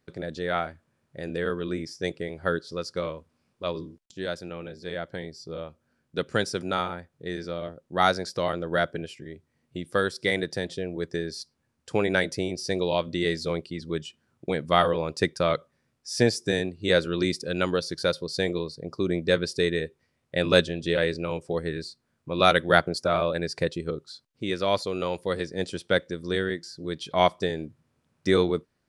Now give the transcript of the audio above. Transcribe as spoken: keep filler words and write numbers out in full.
looking at J I and their release, thinking Hurts, let's go. That was you guys are known as J I Paints. Uh, the Prince of Nye is a rising star in the rap industry. He first gained attention with his twenty nineteen single off D A Zoinkies, which went viral on TikTok. Since then, he has released a number of successful singles, including Devastated and Legend. J I is known for his melodic rapping style and his catchy hooks. He is also known for his introspective lyrics, which often deal with